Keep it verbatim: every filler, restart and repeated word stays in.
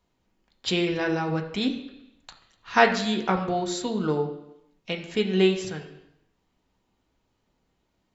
Jah Lelawati, Haji Ambo Sooloh, and Finlayson.